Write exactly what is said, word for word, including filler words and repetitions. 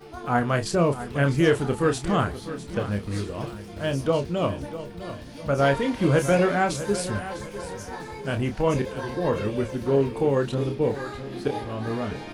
I myself am here for the first time, said Nekhludoff, and don't know. But I think you had better ask this man. And he pointed to the warder with the gold cords and the book, sitting on the right.